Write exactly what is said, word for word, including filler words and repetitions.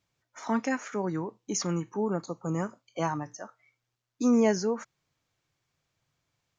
Franca Florio et son époux, l'entrepreneur et armateur Ignazio Florio.